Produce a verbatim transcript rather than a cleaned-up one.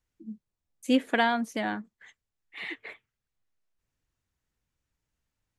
Sí, Francia.